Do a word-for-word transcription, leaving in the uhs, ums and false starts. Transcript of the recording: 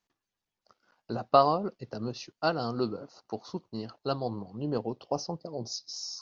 La parole est à Monsieur Alain Leboeuf, pour soutenir l'amendement numéro trois cent quarante-six.